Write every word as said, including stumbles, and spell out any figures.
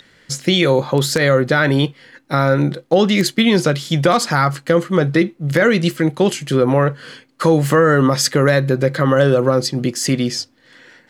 Theo, Jose, or Danny, and all the experience that he does have come from a di- very different culture to the more covert masquerade that the Camarilla runs in big cities.